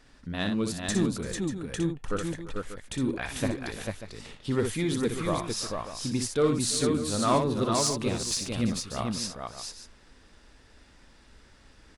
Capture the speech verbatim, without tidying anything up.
Man was too good, too good, too perfect, too affected. He refused the cross. He bestowed suits on all the little scamps he came across.